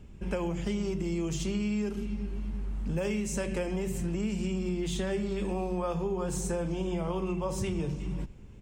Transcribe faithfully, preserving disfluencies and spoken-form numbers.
التوحيد يشير ليس كمثله شيء وهو السميع البصير.